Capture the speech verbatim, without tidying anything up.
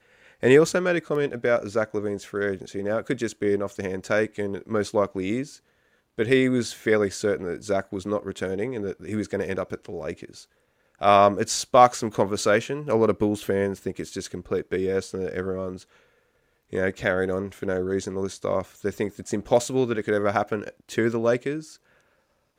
And he also made a comment about Zach LaVine's free agency. Now, it could just be an off-the-hand take, and it most likely is, but he was fairly certain that Zach was not returning and that he was going to end up at the Lakers. Um, it sparked some conversation. A lot of Bulls fans think it's just complete B S and that everyone's, you know, carrying on for no reason, all this stuff. They think it's impossible that it could ever happen to the Lakers.